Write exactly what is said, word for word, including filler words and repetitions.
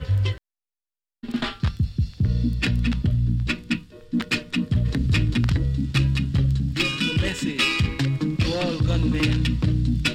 This is a message to all gunmen